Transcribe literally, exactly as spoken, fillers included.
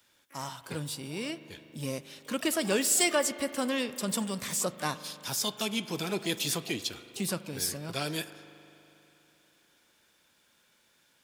아, 그런 식. 예. 예. 그렇게 해서 열세 가지 패턴을 전청조는 다 썼다. 다 썼다기보다는 그게 뒤섞여 있죠. 뒤섞여 네. 있어요. 그 다음에